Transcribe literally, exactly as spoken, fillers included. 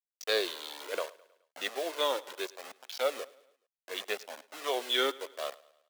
Et, alors, les bons vins, ils descendent tout seuls, mais ils descendent toujours mieux quand tu as